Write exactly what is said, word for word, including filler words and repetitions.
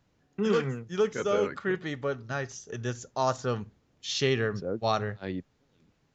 You mm, look, you look so creepy, but nice in this awesome shader so water. How you